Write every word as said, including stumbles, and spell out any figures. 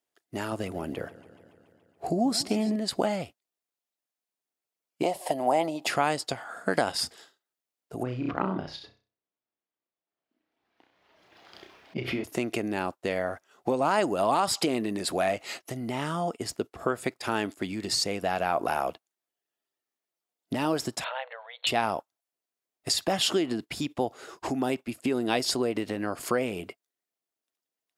Now they wonder, who will stand in his way? If and when he tries to hurt us the way he promised. If you're thinking out there, well, I will, I'll stand in his way, then now is the perfect time for you to say that out loud. Now is the time to reach out, especially to the people who might be feeling isolated and are afraid.